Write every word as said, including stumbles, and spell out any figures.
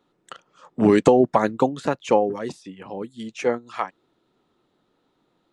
回到辦公室座位時可以將鞋